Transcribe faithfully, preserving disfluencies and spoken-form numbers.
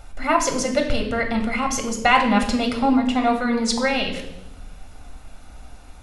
Perhaps it was a good paper, and perhaps it was bad enough to make Homer turn over in his grave.